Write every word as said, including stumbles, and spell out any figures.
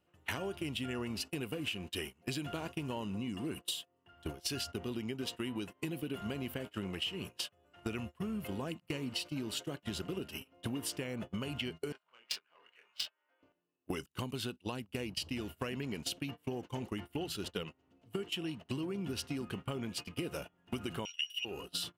Howick Engineering's innovation team is embarking on new routes to assist the building industry with innovative manufacturing machines that improve light gauge steel structures' ability to withstand major earthquakes and hurricanes. With composite light gauge steel framing and speed floor concrete floor system, virtually gluing the steel components together with the concrete floors.